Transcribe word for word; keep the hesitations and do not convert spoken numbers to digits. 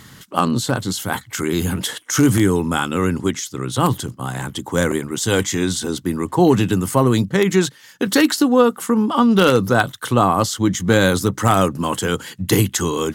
unsatisfactory and trivial manner in which the result of my antiquarian researches has been recorded in the following pages, it takes the work from under that class which bears the proud motto, Datur